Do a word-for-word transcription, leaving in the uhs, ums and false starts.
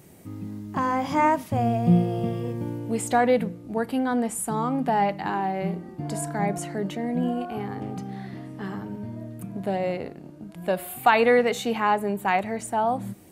I have faith. We started working on this song that uh, describes her journey and um, the, the fighter that she has inside herself.